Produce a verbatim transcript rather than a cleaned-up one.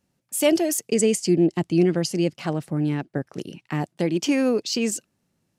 Santos is a student at the University of California, Berkeley. At thirty-two, she's